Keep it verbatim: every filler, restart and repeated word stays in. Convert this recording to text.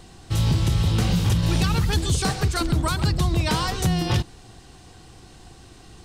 We got a pencil sharp and drop and rhymes like Lonely Island.